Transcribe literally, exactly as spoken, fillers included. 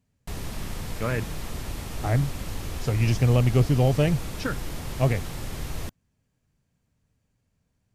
Go ahead. I'm... So you're just going to let me go through the whole thing? Sure. Okay.